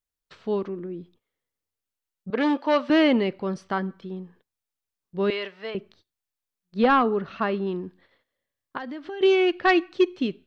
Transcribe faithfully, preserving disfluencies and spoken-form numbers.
forului. Brâncovene Constantin, boier vechi, gheaur hain, adevăr e că ai chitit